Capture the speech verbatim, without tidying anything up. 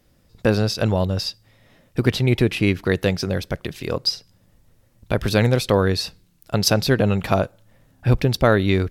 business, and wellness who continue to achieve great things in their respective fields. By presenting their stories, uncensored and uncut, I hope to inspire you